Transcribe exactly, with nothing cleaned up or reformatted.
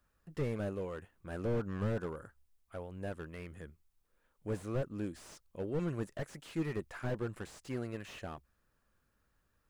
Good day, my lord, my lord murderer, I will never name him, was let loose. A woman was executed at Tyburn for stealing in a shop.